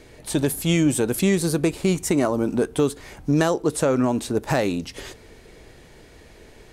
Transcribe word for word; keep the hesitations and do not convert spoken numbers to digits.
to the fuser. The fuser is a big heating element that does melt the toner onto the page.